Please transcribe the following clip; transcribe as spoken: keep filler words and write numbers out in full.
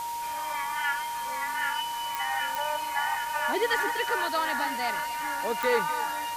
Hajde da se trkamo do one bandere. Okej. Okay.